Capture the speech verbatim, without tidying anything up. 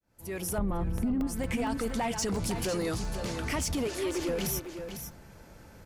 diyoruz ama günümüzde kıyafetler çabuk yıpranıyor. Kaç kere giyebiliyoruz?